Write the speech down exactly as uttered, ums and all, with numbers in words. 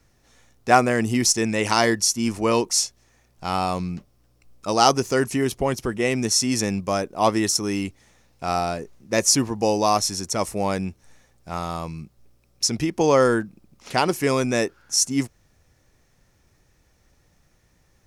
down there in Houston. They hired Steve Wilks, um, allowed the third fewest points per game this season, but obviously uh, that Super Bowl loss is a tough one. Um, some people are kind of feeling that Steve